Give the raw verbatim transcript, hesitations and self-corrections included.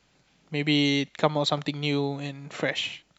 maybe come out something new and fresh